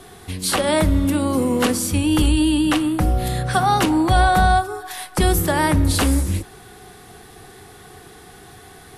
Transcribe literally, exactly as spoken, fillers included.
深入我心。哦哦，就算是。